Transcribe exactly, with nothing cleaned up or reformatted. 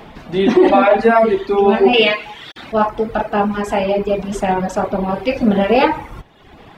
Di rumah aja gitu. Gimana ya? Waktu pertama saya jadi sales otomotif sebenarnya